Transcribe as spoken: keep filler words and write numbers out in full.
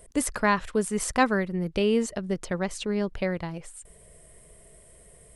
This craft was discovered in the days of the terrestrial paradise.